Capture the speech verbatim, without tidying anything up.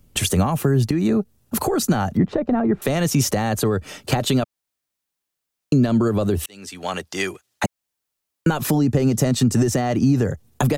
Interesting offers, do you? Of course not. You're checking out your fantasy stats or catching up on a number of other things you want to do. I'm not fully paying attention to this ad either. I've got